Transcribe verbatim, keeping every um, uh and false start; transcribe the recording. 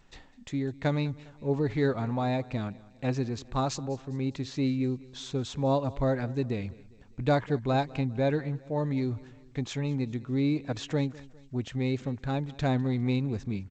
to your coming over here on my account, as it is possible for me to see you so small a part of the day. But Doctor Black can better inform you concerning the degree of strength which may from time to time remain with me.